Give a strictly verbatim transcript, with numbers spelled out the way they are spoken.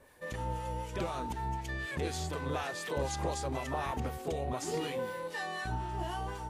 Done. It's them last thoughts crossing my mind before my sleep.